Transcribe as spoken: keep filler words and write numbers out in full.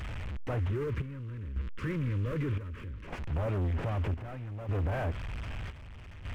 like European linen, premium luggage options, buttery soft Italian leather bags,